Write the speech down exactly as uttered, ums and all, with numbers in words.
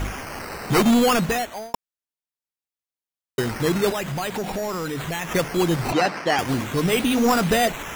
Maybe you want to bet on... Maybe you like Michael Carter in his matchup for the Jets that week. Or maybe you want to bet